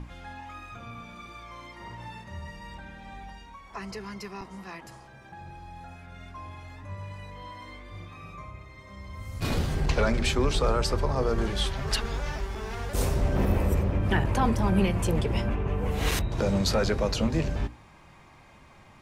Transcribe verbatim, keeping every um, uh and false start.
Bence ben cevabımı verdim. Herhangi bir şey olursa ararsa falan haber veriyorsun. Tamam. Evet, tam tahmin ettiğim gibi. Ben onun sadece patronu değil,